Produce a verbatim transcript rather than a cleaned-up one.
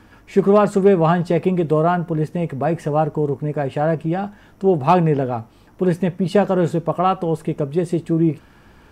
शुक्रवार सुबह वाहन चेकिंग के दौरान पुलिस ने एक बाइक सवार को रुकने का इशारा किया तो वो भागने लगा। पुलिस ने पीछा कर उसे पकड़ा तो उसके कब्जे से चोरी